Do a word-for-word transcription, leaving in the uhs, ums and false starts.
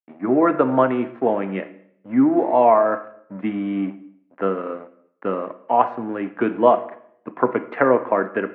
You're the money flowing in. You are the the the awesomely good luck, the perfect tarot card that